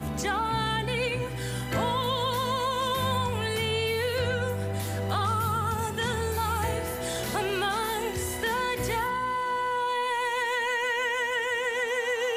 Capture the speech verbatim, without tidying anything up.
Darling, only you are the life amongst the dead.